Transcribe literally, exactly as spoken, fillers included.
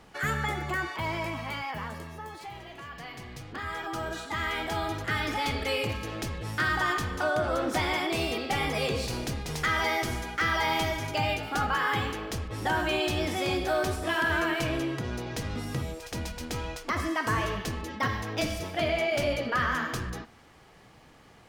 Ab en kam er heraus, so schön gerade, Marmor, Stein und Eisenbrief. Aber ohne ihn bin ich, alles, alles geht vorbei, doch wir sind uns treu. Da sind dabei, das ist prima.